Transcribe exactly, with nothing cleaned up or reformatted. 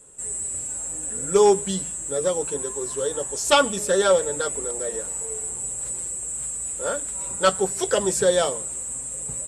lobby naza kokende kozwa na kosambisa yawa na ndako na ngai ya. Hein? Na kofuka misa yawa.